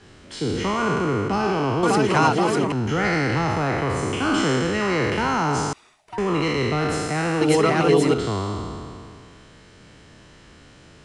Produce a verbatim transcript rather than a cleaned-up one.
Trying to put a boat on a horse cart and drag it halfway across the country, but now we have cars. You want to get your boats out of the water all the time.